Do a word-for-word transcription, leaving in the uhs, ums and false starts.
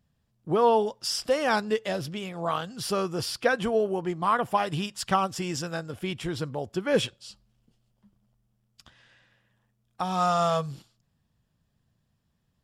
will stand as being run, so the schedule will be modified heats, consees, and then the features in both divisions. Um,